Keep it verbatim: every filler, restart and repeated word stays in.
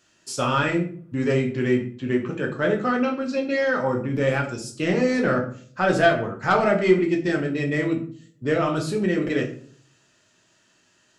sign? Do they do they do they put their credit card numbers in there, or do they have to scan, or how does that work? How would I be able to get them? And then they would, they I'm assuming they would get it